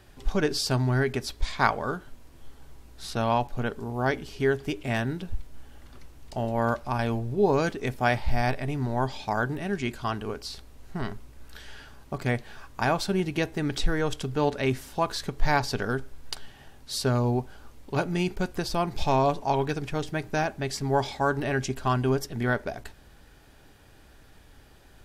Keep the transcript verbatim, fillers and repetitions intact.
put it somewhere it gets power. So I'll put it right here at the end. Or I would if I had any more hardened energy conduits. Hmm. Okay, I also need to get the materials to build a flux capacitor. So let me put this on pause. I'll go get the materials to make that, make some more hardened energy conduits, and be right back.